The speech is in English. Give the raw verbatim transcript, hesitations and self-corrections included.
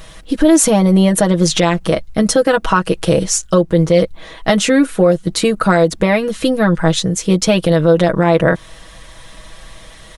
He put his hand in the inside of his jacket and took out a pocket case, opened it, and drew forth the two cards bearing the finger impressions he had taken of Odette Rider.